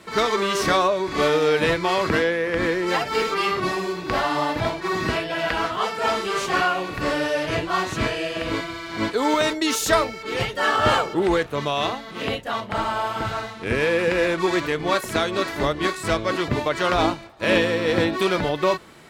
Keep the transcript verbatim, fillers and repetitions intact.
Cornichons veut les manger. La petite boum dans mon gourmet-leur, encore Michon veut les manger. Où est Michon? Il est en haut. Où est Thomas? Il est en bas. Et vous moi ça une autre fois, mieux que ça, pas de coup, pas de là. Et tout le monde au